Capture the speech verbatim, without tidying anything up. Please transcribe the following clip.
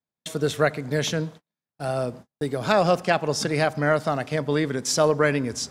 for this recognition. Uh, the Ohio Health Capital City Half Marathon, I can't believe it, it's celebrating its